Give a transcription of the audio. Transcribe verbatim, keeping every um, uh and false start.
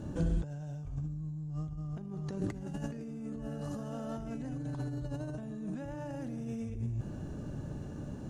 المتكبر الخالق البارئ.